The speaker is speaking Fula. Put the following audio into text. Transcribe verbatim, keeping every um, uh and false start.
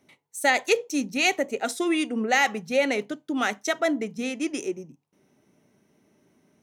Sa ƴetti jeetati a sowi ɗum laaɓi jeenayi tottuma caɓanɗe jeeɗiɗi e ɗiɗi.